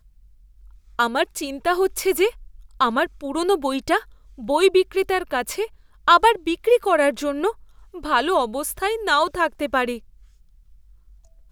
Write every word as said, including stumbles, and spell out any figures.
আমার চিন্তা হচ্ছে যে আমার পুরনো বইটা বই বিক্রেতার কাছে আবার বিক্রি করার জন্য ভালো অবস্থায় নাও থাকতে পারে।